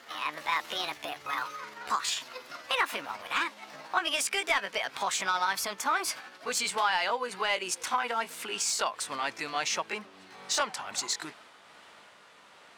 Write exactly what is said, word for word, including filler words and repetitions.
am about being a bit, well, posh. Ain't nothing wrong with that. I think it's good to have a bit of posh in our life sometimes. Which is why I always wear these tie-dye fleece socks when I do my shopping. Sometimes it's good.